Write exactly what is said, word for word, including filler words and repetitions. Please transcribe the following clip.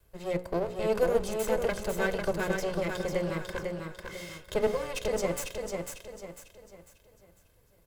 wieku jego rodzice traktowali go bardziej jak jedynaka. Kiedy był jeszcze dzieckiem,